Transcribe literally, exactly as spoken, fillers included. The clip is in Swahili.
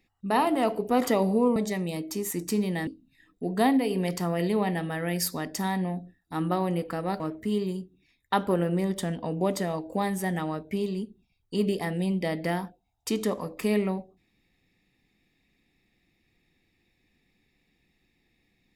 Baada ya kupata uhuru moja mia tisa sitini na mbili, Uganda imetawaliwa na marais watano ambao ni Kabaka wa pili, Apollo Milton Obote wa kwanza na wa pili, Idi Amin Dada, Tito Okello